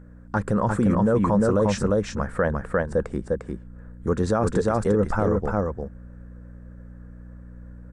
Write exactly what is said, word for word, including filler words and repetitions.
I can offer, I can you, offer no you consolation, no consolation, my friend, my friend, said he, said he. Your disaster, Your disaster is irreparable. irreparable.